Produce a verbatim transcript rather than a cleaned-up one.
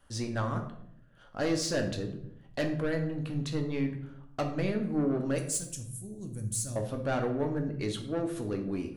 Is he not?" I assented, and Brandon continued, "A man who will make such a fool of himself about a woman is woefully weak.